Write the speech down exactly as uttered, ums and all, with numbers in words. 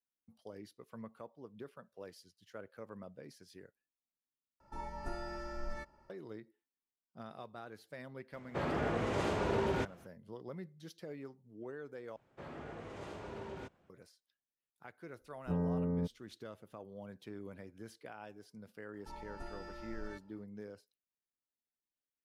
place, but from a couple of different places to try to cover my bases here. Lately, uh, about his family coming in, kind of things. Look, let me just tell you where they are. I could have thrown out a lot of mystery stuff if I wanted to, and hey, this guy, this nefarious character over here is doing this.